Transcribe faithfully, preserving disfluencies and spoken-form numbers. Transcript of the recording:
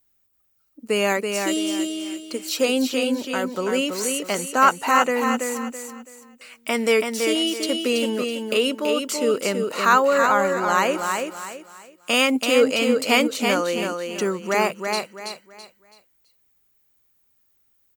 They are they key are, to changing, changing our beliefs, our beliefs and thought and patterns, patterns, and they're and key, key to being, to being able, able to empower, empower our life, life and, to and to intentionally, intentionally direct, direct